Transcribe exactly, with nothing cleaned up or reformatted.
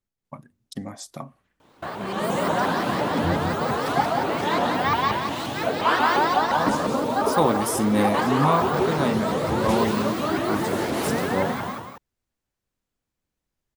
まで来ました。そうですね、今国内のことが多いなっていう感じなんですけど、